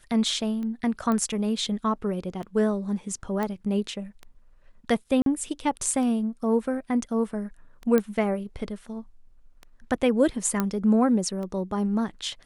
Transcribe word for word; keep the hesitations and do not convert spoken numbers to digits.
and shame and consternation operated at will on his poetic nature. The things he kept saying over and over were very pitiful, but they would have sounded more miserable by much